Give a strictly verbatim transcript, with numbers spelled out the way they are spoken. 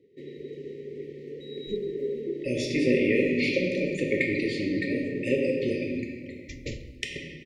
Aus dieser Ehe stammt auch der bekannte Chemiker Albert Lang.